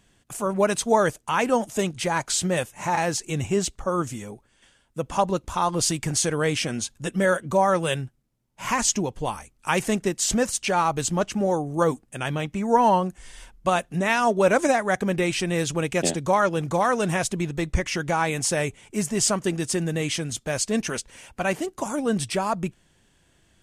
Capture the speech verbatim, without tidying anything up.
for what it's worth, I don't think Jack Smith has in his purview the public policy considerations that Merrick Garland has to apply. I think that Smith's job is much more rote, and I might be wrong, but now whatever that recommendation is when it gets yeah. to Garland, Garland has to be the big picture guy and say, is this something that's in the nation's best interest? But I think Garland's job be-